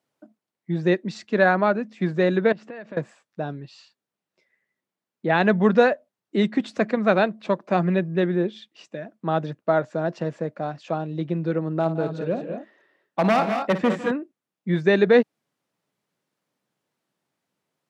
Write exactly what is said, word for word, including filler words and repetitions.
yüzde yetmiş iki Real Madrid, yüzde elli beş de Efes denmiş. Yani burada ilk üç takım zaten çok tahmin edilebilir. İşte Madrid, Barcelona, C S K şu an ligin durumundan da ötürü. Ama Efes'in yüzde elli beş